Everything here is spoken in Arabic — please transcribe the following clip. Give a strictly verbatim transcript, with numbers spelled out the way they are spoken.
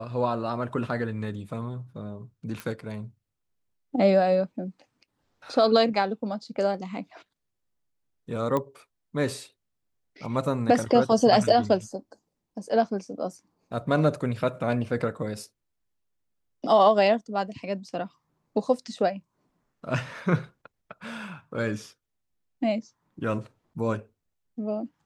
هو اللي عمل كل حاجة للنادي، فاهمة؟ فدي الفكرة يعني. ايوه ايوه فهمت. ان شاء الله يرجع لكم ماتش كده ولا حاجه. يا رب. ماشي. عامة بس كانوا كده شوية خلاص أسئلة الاسئله حلوين. خلصت. اسئله خلصت اصلا. أتمنى تكوني خدت عني فكرة كويسة. اه اه غيرت بعض الحاجات بصراحه وخفت شويه. ماشي. ماشي. يلا. باي. باي.